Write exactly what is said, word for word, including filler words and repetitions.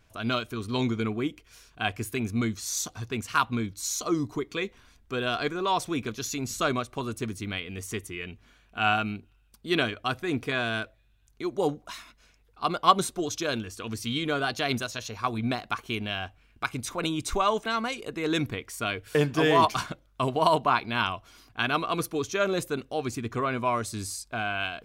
I know it feels longer than a week because uh, things move, so, things have moved so quickly. But uh, over the last week, I've just seen so much positivity, mate, in this city. And, um, you know, I think, uh, it, well, I'm, I'm a sports journalist. Obviously, you know that, James. That's actually how we met back in uh, back in twenty twelve now, mate, at the Olympics. So Indeed. A while, a while back now. And I'm, I'm a sports journalist, and obviously the coronavirus has uh,